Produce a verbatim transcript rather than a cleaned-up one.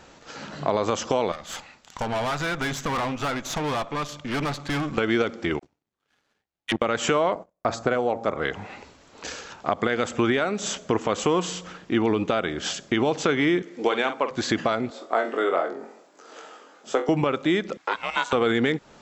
A les escoles, com a base d'instaurar uns hàbits saludables i un estil de vida actiu. I per això es treu al carrer. Aplega estudiants, professors i voluntaris i vol seguir guanyant participants any rere any. S'ha convertit en un esdeveniment